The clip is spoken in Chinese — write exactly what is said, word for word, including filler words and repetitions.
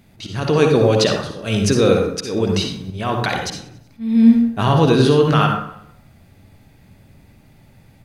题，他都会跟我讲说，哎、欸，这个这个问题你要改进，嗯，然后或者是说哪